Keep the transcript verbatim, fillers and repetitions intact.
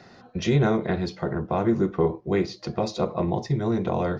Gino and his partner Bobby Lupo wait to bust up a multi-million dollar